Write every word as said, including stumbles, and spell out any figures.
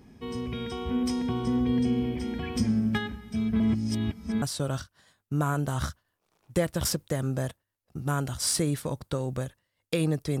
Zorg, maandag dertig september, maandag zeven oktober, eenentwintig